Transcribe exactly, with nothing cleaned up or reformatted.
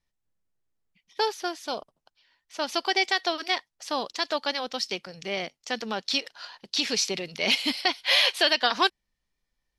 そうそうそう。そう、そこでちゃんとね、そう、ちゃんとお金を落としていくんで、ちゃんとまあ、き、寄付してるんで。そう、だから